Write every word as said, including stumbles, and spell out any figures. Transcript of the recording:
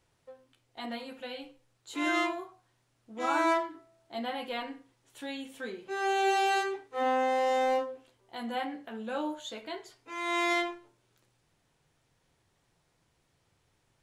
and then you play two, one, and then again three, three, and then a low second,